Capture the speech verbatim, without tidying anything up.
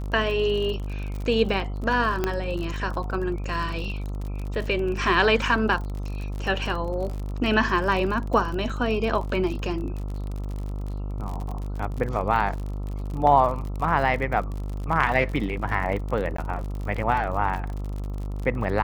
ไปตีแบดบ้างอะไรอย่างเงี้ยค่ะออกกำลังกายจะเป็นหาอะไรทำแบบแถวๆในมหาลัยมากกว่าไม่ค่อยได้ออกไปไหนกันอ๋อครับเป็นแบบว่ามอมหาลัยเป็นแบบมหาลัยปิดหรือมหาลัยเปิดเหรอครับหมายถึงว่าแบบว่าเป็นเหมือน